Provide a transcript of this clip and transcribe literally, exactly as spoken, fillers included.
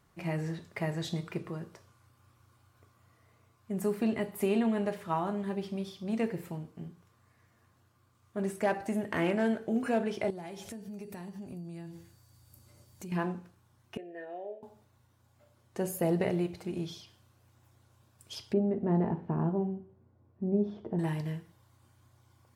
Kaiserschnittgeburt. In so vielen Erzählungen der Frauen habe ich mich wiedergefunden. Und es gab diesen einen unglaublich erleichternden Gedanken in mir. Die haben genau dasselbe erlebt wie ich. Ich bin mit meiner Erfahrung nicht alleine.